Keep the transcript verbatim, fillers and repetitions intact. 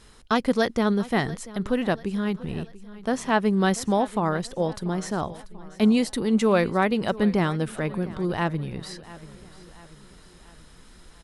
I could let down the fence and put it up behind me, thus having my small forest all to myself, and used to enjoy riding up and down the fragrant blue avenues.